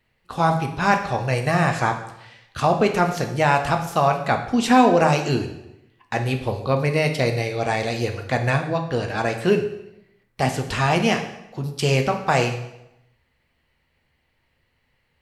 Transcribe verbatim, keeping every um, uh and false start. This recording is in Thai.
ความผิดพลาดของนายหน้าครับเขาไปทำสัญญาทับซ้อนกับผู้เช่ารายอื่นอันนี้ผมก็ไม่แน่ใจในรายละเอียดเหมือนกันนะว่าเกิดอะไรขึ้นแต่สุดท้ายเนี่ยคุณเจต้องไป